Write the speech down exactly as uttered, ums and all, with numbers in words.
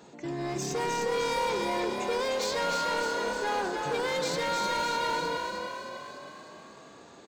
阁下月亮天上，老天上。